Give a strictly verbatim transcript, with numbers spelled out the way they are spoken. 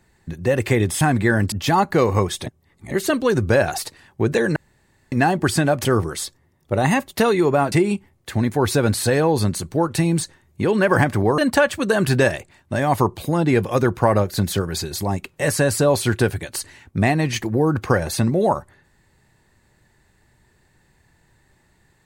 The dedicated time guarantee Jocko hosting. They're simply the best with their ninety-nine percent up servers. But I have to tell you about T, twenty-four seven sales and support teams. You'll never have to work. In touch with them today. They offer plenty of other products and services like S S L certificates, managed WordPress, and more.